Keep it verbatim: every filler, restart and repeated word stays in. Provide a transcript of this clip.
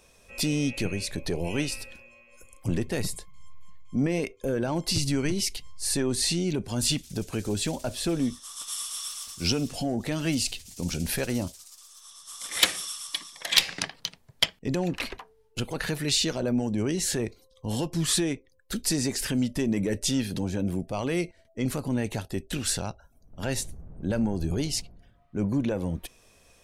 risque terroriste, on le déteste. Mais euh, la hantise du risque, c'est aussi le principe de précaution absolue. Je ne prends aucun risque, donc je ne fais rien. Et donc, je crois que réfléchir à l'amour du risque, c'est repousser toutes ces extrémités négatives dont je viens de vous parler, et une fois qu'on a écarté tout ça, reste l'amour du risque, le goût de l'aventure.